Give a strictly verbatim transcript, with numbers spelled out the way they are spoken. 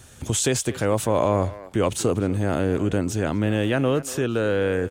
proces, det kræver for at blive optaget på den her øh, uddannelse her. Men øh, jeg nåede til øh,